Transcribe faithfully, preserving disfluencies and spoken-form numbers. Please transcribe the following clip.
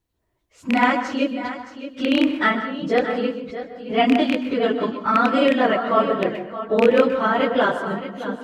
snatch lift, clean and ജർക്ക് lift രണ്ട് ലിഫ്റ്റുകൾക്കും ആകെയുള്ള റെക്കോർഡുകൾ ഓരോ ഭാര ക്ലാസ്സിലും